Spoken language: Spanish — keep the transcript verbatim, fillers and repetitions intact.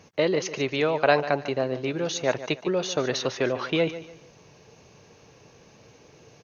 Él escribió gran cantidad de libros y artículos sobre sociología y